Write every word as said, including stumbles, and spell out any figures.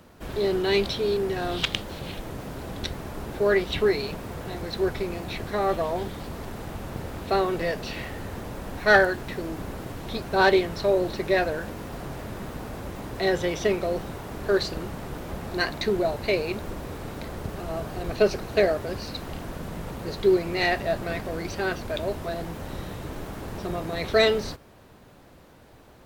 In nineteen forty-three, I was working in Chicago, found it hard to keep body and soul together as a single person, not too well paid. Uh, I'm a physical therapist, was doing that at Michael Reese Hospital when some of my friends